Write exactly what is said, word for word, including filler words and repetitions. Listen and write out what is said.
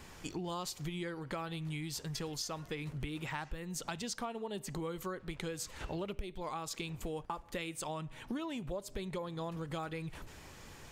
last video regarding news until something big happens. I just kind of wanted to go over it because a lot of people are asking for updates on really what's been going on regarding